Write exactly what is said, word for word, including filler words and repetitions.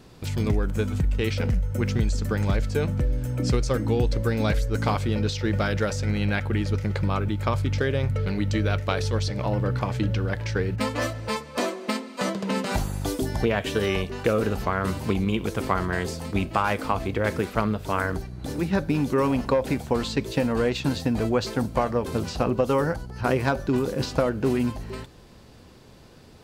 from the word vivification, which means to bring life to. So it's our goal to bring life to the coffee industry by addressing the inequities within commodity coffee trading, and we do that by sourcing all of our coffee direct trade. We actually go to the farm, we meet with the farmers, we buy coffee directly from the farm. We have been growing coffee for six generations in the western part of El Salvador. I have to start doing